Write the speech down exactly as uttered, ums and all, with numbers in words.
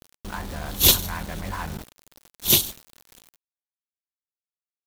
อาจจะทำงานกันไม่ทัน